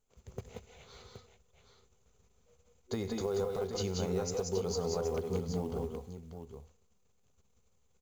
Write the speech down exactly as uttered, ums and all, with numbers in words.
Ты твоя противная, я с тобой разговаривать не буду.